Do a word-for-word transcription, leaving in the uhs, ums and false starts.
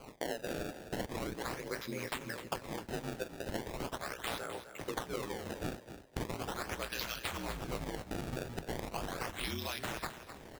Riding with me is no problem. So, you like